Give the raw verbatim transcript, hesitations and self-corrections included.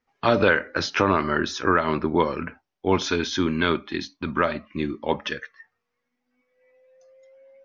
Other astronomers around the world also soon noticed the bright new object.